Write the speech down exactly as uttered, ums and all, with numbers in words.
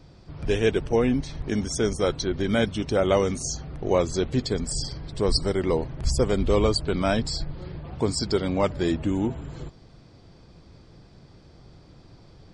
They had a point in the sense that the night duty allowance was a pittance. It was very low, seven dollars per night, considering what they do.